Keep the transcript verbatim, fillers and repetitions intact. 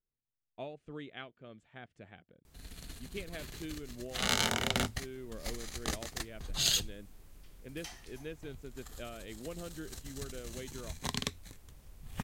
all three outcomes have to happen. You can't have two and one, or and two, or oh and three. All three have to happen. And in this in this instance, if uh, a one hundred, if you were to wager a